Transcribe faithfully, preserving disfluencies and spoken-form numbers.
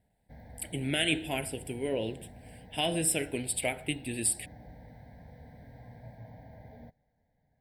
In many parts of the world, houses are constructed using